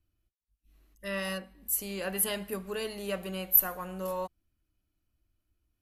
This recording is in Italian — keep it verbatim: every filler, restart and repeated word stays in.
Eh, sì, ad esempio pure lì a Venezia quando